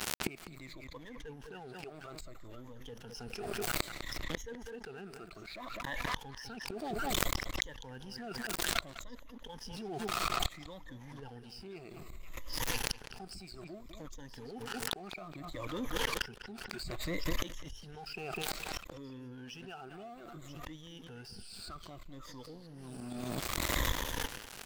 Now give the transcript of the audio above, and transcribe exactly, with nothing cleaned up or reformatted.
Et puis les jours premium, ça vous fait environ vingt-cinq euros, vingt-quatre à vingt-cinq euros. Mais ça vous fait quand même votre charge à trente-cinq euros, quatre-vingt-dix-neuf, trente-cinq ou trente-six euros, suivant que vous arrondissez trente-six euros, trente-cinq euros pour un charge de tiers deux. Je trouve que ça fait excessivement cher. Euh, généralement, vous payez euh, cinquante-neuf euros.